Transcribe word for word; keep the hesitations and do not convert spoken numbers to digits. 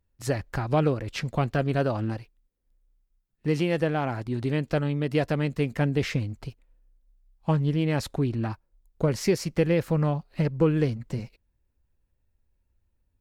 Zecca, valore cinquantamila dollari. Le linee della radio diventano immediatamente incandescenti. Ogni linea squilla, qualsiasi telefono è bollente.